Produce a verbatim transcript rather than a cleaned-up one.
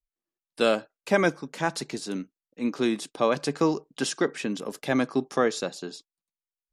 The Chemical Catechism includes poetical descriptions of chemical processes.